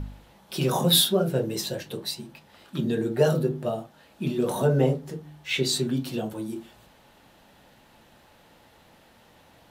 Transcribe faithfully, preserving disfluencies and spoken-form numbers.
qu'ils reçoivent un message toxique, ils ne le gardent pas, ils le remettent chez celui qui l'a envoyé.